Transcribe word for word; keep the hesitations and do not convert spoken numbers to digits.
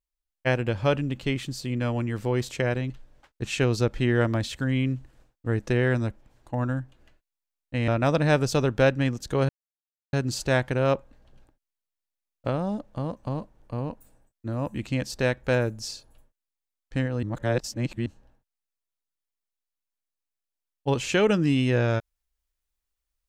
Added a H U D indication so you know when you're voice chatting. It shows up here on my screen right there in the corner. And uh, now that I have this other bed made, let's go ahead and stack it up. Oh, oh, oh, oh. Nope, you can't stack beds. Apparently, well, it showed in the uh,